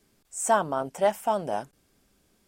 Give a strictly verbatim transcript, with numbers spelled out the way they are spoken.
sammanträffande